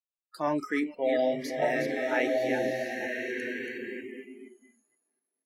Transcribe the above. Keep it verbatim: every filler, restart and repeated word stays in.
concrete poems and I Q.